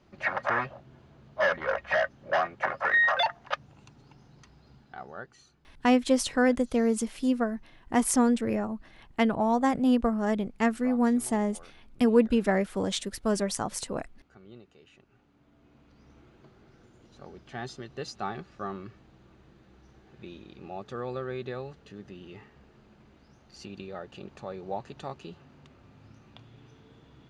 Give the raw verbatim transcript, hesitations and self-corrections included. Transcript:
two three. Audio check. one two three. That works. I have just heard that there is a fever at Sondrio, and all that neighborhood, and everyone says it would be very foolish to expose ourselves to it. Communication. So we transmit this time from the Motorola radio to the C D R King Toy walkie-talkie.